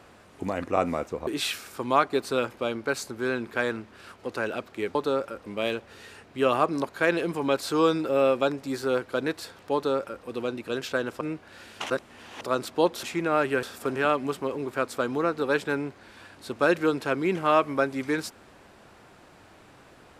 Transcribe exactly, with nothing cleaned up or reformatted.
um einen Plan mal zu haben. Ich vermag jetzt äh, beim besten Willen kein Urteil abgeben, weil wir haben noch keine Information, äh, wann diese Granitborde äh, oder wann die Granitsteine von Transport China hier von her muss man ungefähr zwei Monate rechnen. Sobald wir einen Termin haben, wann die wenigstens